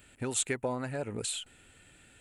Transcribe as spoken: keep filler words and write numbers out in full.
he'll skip on ahead of us.